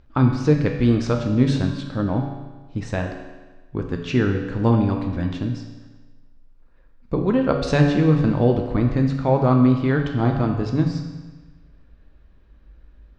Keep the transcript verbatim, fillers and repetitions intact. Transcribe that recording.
"I'm sick at being such a nuisance, Colonel," he said, with the cheery colonial conventions. "But would it upset you if an old acquaintance called on me here tonight on business?"